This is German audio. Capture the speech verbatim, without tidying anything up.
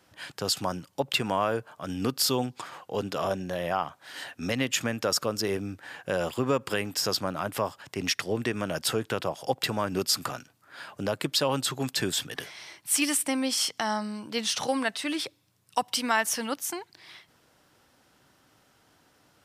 dass man optimal an Nutzung und an ja, Management das Ganze eben äh, rüberbringt, dass man einfach den Strom, den man erzeugt hat, auch optimal nutzen kann. Und da gibt es ja auch in Zukunft Hilfsmittel. Ziel ist nämlich, ähm, den Strom natürlich optimal zu nutzen.